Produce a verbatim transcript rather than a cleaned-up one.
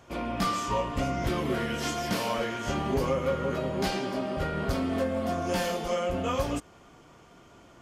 From the glorious joys of world, there were no